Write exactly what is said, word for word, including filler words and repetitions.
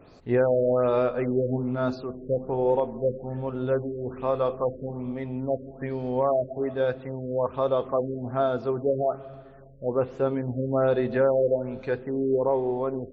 يا أيها الناس اتقوا ربكم الذي خلقكم من نفس واحدة وخلق منها زوجها وبث منهما رجالا كثيرا ونساء